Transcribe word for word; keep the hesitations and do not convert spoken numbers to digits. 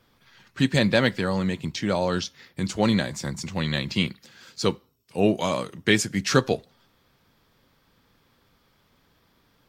Pre-pandemic, they were only making two dollars and twenty-nine cents in twenty nineteen. So, oh, uh, basically triple.